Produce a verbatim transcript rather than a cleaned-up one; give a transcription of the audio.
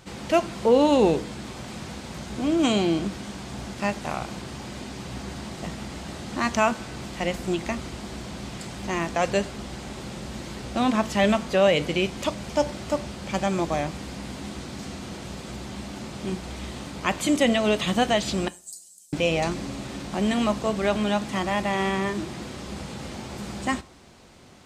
Thuốc u. 음, 잘했다. 자, 하나 더. 잘했으니까. 자, 너도. 너무 밥 잘 먹죠? 애들이 턱턱턱 받아 먹어요. 음, 아침 저녁으로 다섯 알씩만 돼요. 얼른 먹고 무럭무럭 자라라. 자.